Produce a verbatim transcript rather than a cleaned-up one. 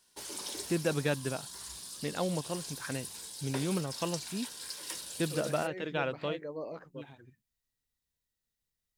تبدأ بجد بقى من أول ما تخلص امتحانات، من اليوم اللي هتخلص فيه تبدأ تبقى بقى خايف ترجع من للدايت حاجة بقى كل أكبر. حاجة.